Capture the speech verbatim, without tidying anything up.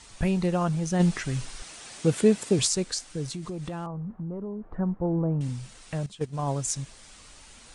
painted on his entry. "The fifth or sixth as you go down Middle Temple Lane," answered Mollison.